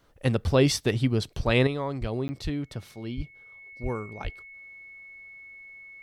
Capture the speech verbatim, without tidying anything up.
and the place that he was planning on going to to flee were like